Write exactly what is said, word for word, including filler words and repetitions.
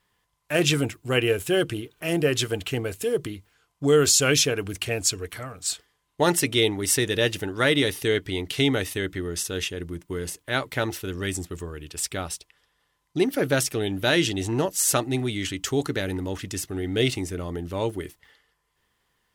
Adjuvant radiotherapy and adjuvant chemotherapy were associated with cancer recurrence. Once again, we see that adjuvant radiotherapy and chemotherapy were associated with worse outcomes for the reasons we've already discussed. Lymphovascular invasion is not something we usually talk about in the multidisciplinary meetings that I'm involved with.